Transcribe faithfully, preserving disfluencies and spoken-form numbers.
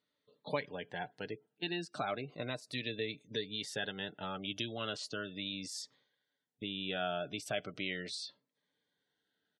quite like that, but it, it is cloudy, and that's due to the, the yeast sediment. Um, you do want to stir these the uh, these type of beers